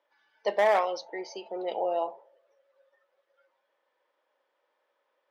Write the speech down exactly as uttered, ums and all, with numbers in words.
The barrel is greasy from the oil.